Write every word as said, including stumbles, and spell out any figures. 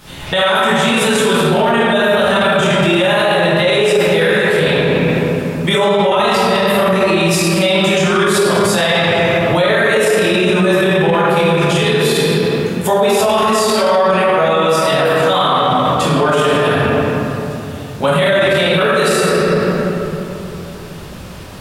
Now, after Jesus was born in Bethlehem of Judea in the days of Herod the king, behold, wise men from the east came to Jerusalem, saying, Where is he who has been born King of the Jews? For we saw his star when it rose and have come to worship him. When Herod the king heard this,